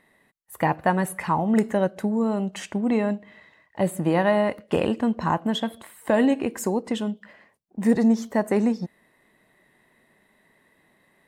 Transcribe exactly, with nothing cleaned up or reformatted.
Es gab damals kaum Literatur und Studien, als wäre Geld und Partnerschaft völlig exotisch und würde nicht tatsächlich